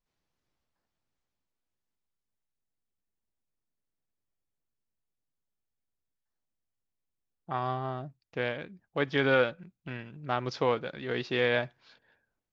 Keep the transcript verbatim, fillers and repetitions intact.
啊，对，我觉得嗯蛮不错的，有一些